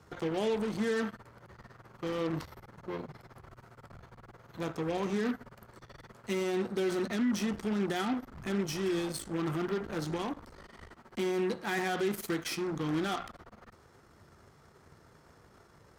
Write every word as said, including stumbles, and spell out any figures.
the wall over here. Um, well, I got the wall here. And there's an M G pulling down. M G is one hundred as well. And I have a friction going up.